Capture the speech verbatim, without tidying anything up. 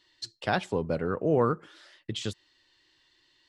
cash flow better, or it's just